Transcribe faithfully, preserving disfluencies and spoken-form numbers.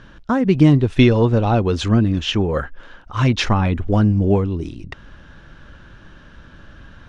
I began to feel that I was running ashore. I tried one more lead.